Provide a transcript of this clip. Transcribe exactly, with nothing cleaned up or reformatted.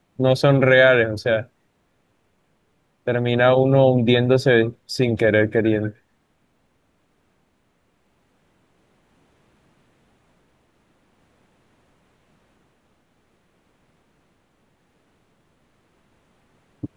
no son reales, o sea, termina uno hundiéndose sin querer queriendo.